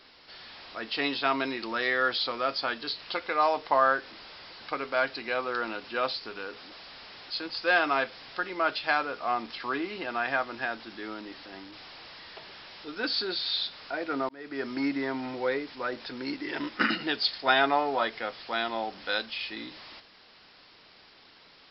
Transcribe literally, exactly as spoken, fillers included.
I changed how many layers, so that's how I just took it all apart, put it back together, and adjusted it. Since then, I've pretty much had it on three, and I haven't had to do anything. So this is, I don't know, maybe a medium weight, light to medium. It's flannel, like a flannel bed sheet.